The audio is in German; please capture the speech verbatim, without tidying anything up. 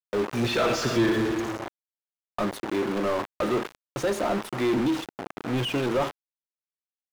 Halt nicht anzugeben. Anzugeben, genau. Also, was heißt anzugeben? Nicht, wie schon gesagt,